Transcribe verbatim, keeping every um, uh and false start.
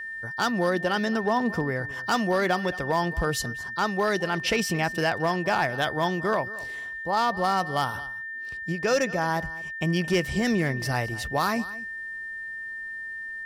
I'm worried that I'm in the wrong career. I'm worried I'm with the wrong person. I'm worried that I'm chasing after that wrong guy or that wrong girl. Blah, blah, blah. You go to God and you give Him your anxieties. Why?